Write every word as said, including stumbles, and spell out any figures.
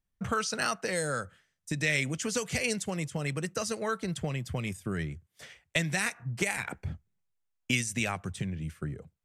person out there today, which was okay in twenty twenty, but it doesn't work in twenty twenty-three. And that gap is the opportunity for you.